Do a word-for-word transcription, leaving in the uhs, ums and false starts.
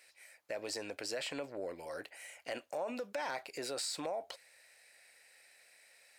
that was in the possession of Warlord, and on the back is a small